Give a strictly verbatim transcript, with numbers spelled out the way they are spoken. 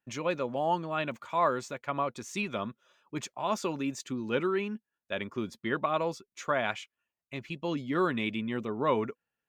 enjoy the long line of cars that come out to see them, which also leads to littering that includes beer bottles, trash, and people urinating near the road